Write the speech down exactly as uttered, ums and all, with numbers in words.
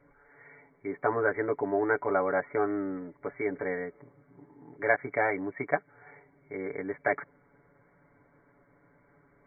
y estamos haciendo como una colaboración, pues sí, entre gráfica y música. Eh, él está